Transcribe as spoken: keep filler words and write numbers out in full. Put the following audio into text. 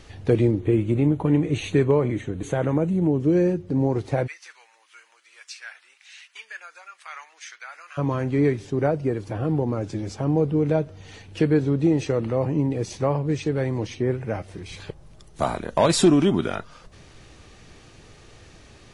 داریم پیگیری میکنیم اشتباهی شده. سلامت یه موضوع مرتبط با موضوع مدیریت شهری، این به نظرم فراموش شده. الان هماهنگی صورت گرفته هم با مجلس هم با دولت که به زودی انشالله این اصلاح بشه و این مشکل رفع بشه. بله، آقای سروری بودن.